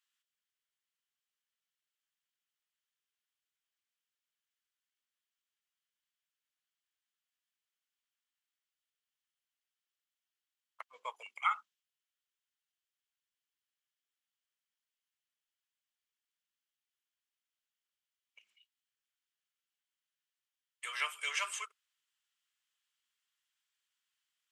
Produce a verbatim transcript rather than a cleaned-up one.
Para comprar? Eu já, eu já fui.